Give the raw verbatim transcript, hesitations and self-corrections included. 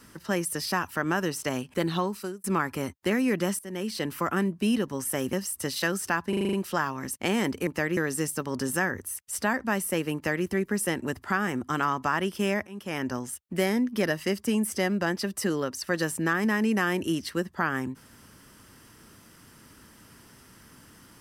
place to shop for Mother's Day than Whole Foods Market. They're your destination for unbeatable savings to show-stopping flowers and thirty irresistible desserts. Start by saving thirty-three percent with Prime on all body care and candles. Then get a fifteen-stem bunch of tulips for just nine ninety-nine each with Prime.